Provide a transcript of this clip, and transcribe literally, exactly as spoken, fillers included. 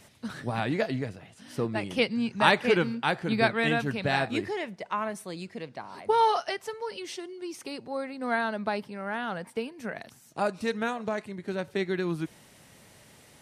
Wow, you got you guys are so mean. That kitten, that I could have I could have been injured badly. You could have honestly, you could have died. Well, at some point you shouldn't be skateboarding around and biking around. It's dangerous. I did mountain biking because I figured it was a